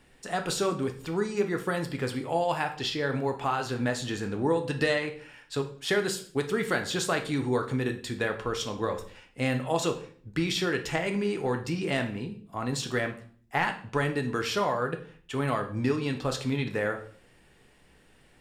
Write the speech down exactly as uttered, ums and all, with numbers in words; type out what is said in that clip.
This episode with three of your friends because we all have to share more positive messages in the world today. So share this with three friends just like you who are committed to their personal growth. And also be sure to tag me or D M me on Instagram at Brendon Burchard. Join our million plus community there.